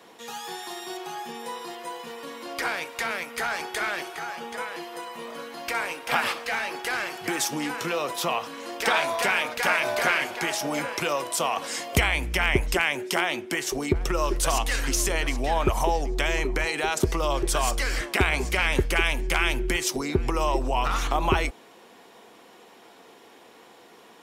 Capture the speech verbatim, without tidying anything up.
Gang, gang, gang, gang, gang, gang, gang, gang, gang. Bitch, we plugged her. Gang, gang, gang, gang, bitch, we plugged her. Gang, gang, gang, gang, bitch, we plugged her. He said he want the whole thing, babe, that's plugged her. Gang, gang, gang, gang, bitch, we blood walk. I might